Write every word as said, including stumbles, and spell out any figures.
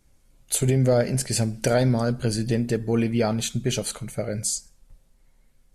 Zudem war er insgesamt dreimal Präsident der Bolivianischen Bischofskonferenz.